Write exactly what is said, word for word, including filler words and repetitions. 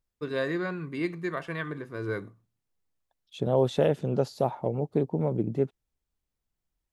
غالبا بيكذب عشان يعمل اللي في مزاجه. عشان هو شايف ان ده الصح، وممكن يكون ما بيكدبش.